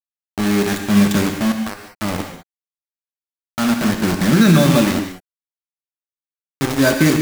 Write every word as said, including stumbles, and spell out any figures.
तो ये रास्ते में चलता हूँ और खाना खाने चलते हैं नॉर्मली, फिर जाके